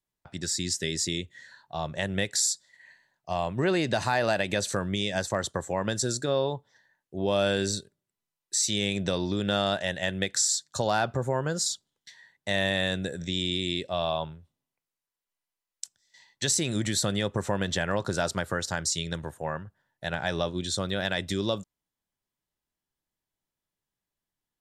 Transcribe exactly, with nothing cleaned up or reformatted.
happy to see Stacy um, and Mix. Um, really, the highlight, I guess, for me as far as performances go was seeing the Luna and N Mix collab performance, and the um, just seeing Uju Sonyo perform in general, because that's my first time seeing them perform, and I, I love Uju Sonyo, and I do love